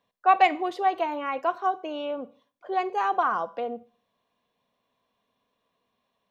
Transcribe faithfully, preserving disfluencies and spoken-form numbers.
ก็เป็นผู้ช่วยแกไง ก็เข้าธีม เพื่อนเจ้าบ่าวเป็น